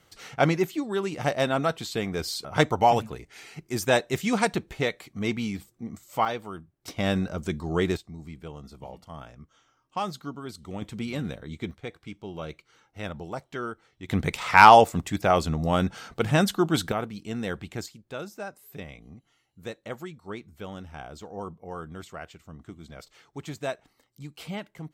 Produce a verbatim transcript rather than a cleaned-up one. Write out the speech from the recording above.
I mean, if you really, and I'm not just saying this hyperbolically, is that if you had to pick maybe five or ten of the greatest movie villains of all time, Hans Gruber is going to be in there. You can pick people like Hannibal Lecter. You can pick Hal from two thousand one. But Hans Gruber's got to be in there because he does that thing that every great villain has, or, or or Nurse Ratched from Cuckoo's Nest, which is that you can't com-